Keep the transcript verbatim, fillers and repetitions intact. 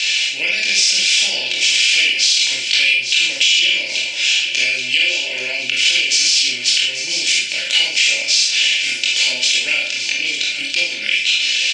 When it is the fault of a face to contain too much yellow, then yellow around the face is used to remove it by contrast and cause the red and blue to predominate.